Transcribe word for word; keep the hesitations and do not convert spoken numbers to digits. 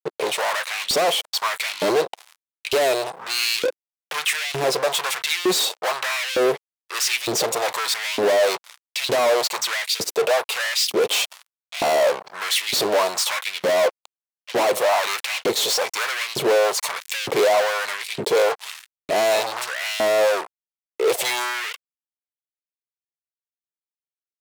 patreon dot com slash smartcom. Again, the Patreon has a bunch of different tiers. one dollar is even something that goes a long way. ten dollars gets you access to the Darkcast, which uh, most recent one's talking about a wide variety of topics, just like the other ones, where it's kind of therapy hour and everything too. And uh, if you